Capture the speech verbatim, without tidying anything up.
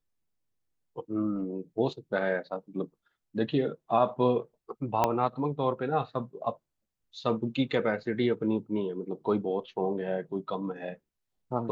हम्म, हो सकता है ऐसा, मतलब देखिए आप, भावनात्मक तौर पे ना सब आप, सबकी कैपेसिटी अपनी अपनी है, मतलब कोई बहुत स्ट्रोंग है कोई कम है। हाँ